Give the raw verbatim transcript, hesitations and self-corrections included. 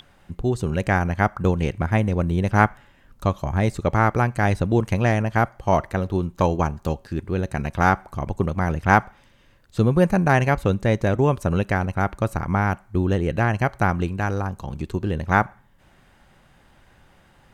ผู้สนับสนุนรายการนะครับโดเนทมาให้ในวันนี้นะครับก็ขอให้สุขภาพร่างกายสมบูรณ์แข็งแรงนะครับพอร์ตการลงทุนโตวันโตคืนด้วยแล้วกันนะครับขอบพระคุณมากๆเลยครับส่วนเพื่อนๆท่านใดนะครับสนใจจะร่วมสนับสนุนรายการนะครับก็สามารถดูรายละเอียดได้นะครับตามลิงก์ด้านล่างของ YouTube ไปเลยนะครับ